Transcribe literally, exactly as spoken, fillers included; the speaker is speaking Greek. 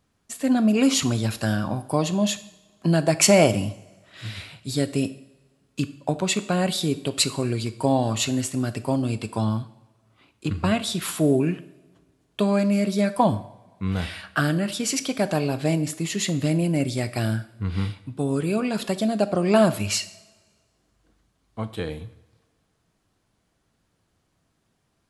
Είστε να μιλήσουμε για αυτά, ο κόσμος να τα ξέρει. Mm. Γιατί όπως υπάρχει το ψυχολογικό, συναισθηματικό, νοητικό, υπάρχει full το ενεργειακό. Ναι. Αν αρχίσεις και καταλαβαίνεις τι σου συμβαίνει ενεργειακά, mm-hmm. μπορεί όλα αυτά και να τα προλάβεις. Οκ. Okay.